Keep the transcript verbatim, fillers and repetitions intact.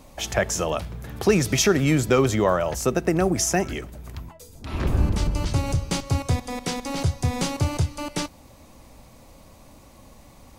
Tekzilla. Please be sure to use those U R Ls so that they know we sent you.